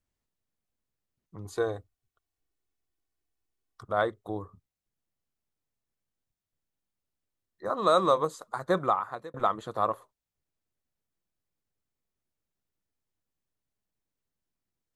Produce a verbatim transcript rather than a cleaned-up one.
إنسان. لعيب كورة. يلا يلا بس هتبلع هتبلع مش هتعرفه.